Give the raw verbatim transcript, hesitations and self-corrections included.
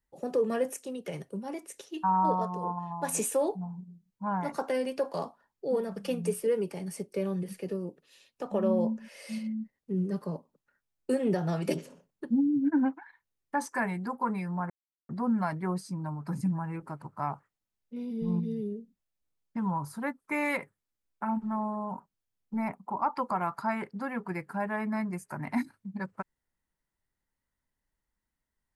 本当生まれつきみたいな、生まれつきと、あと、まあ、思ああ、想うん、はい。の偏りとかうをなんか検知ん、するみたいな設定なんですけど、だから、うん、うん、うん、なんか、運だな、みたいな。うん。確かにどこに生まれ、どんな両親のもとに生まれるかとか、うんううん。んでも、それって、あの、ね、こう、後から変え、努力で変えられないんですかね。やっぱ